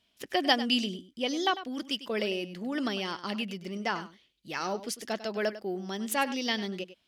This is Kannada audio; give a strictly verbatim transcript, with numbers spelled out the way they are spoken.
ಪುಸ್ತಕದಂಗಡಿಲಿ ಎಲ್ಲ ಪೂರ್ತಿ ಕೊಳೆ, ಧೂಳ್ಮಯ ಆಗಿದ್ದಿದ್ರಿಂದ ಯಾವ ಪುಸ್ತಕ ತಗೊಳಕ್ಕೂ ಮನ್ಸಾಗ್ಲಿಲ್ಲ ನಂಗೆ.